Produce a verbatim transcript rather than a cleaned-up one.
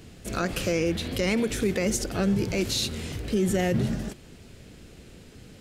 arcade game, which we based on the H P Z